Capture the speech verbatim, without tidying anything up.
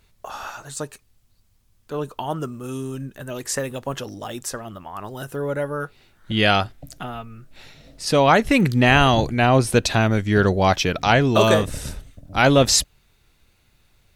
uh, there's like they're like on the moon and they're like setting up a bunch of lights around the monolith or whatever. Yeah. Um. So I think now now's the time of year to watch it. I love okay. I love. Sp-